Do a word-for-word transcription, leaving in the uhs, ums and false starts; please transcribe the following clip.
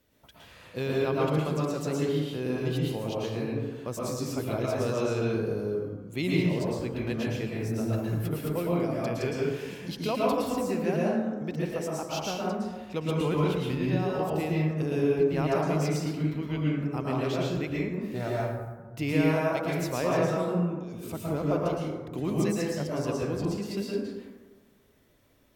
Äh, da möchte man sich tatsächlich äh, nicht vorstellen, was diese vergleichsweise äh, wenig ausgeprägte Menschenkenntnis dann für Folgen gehabt hätte. Ich glaube trotzdem, wir werden mit etwas Abstand, glaube ich, deutlich milder auf den äh, Pinata-mäßig geprügelten Armin Laschet blicken, ja. der eigentlich zwei Sachen verkörpert, die grundsätzlich erstmal sehr positiv sind.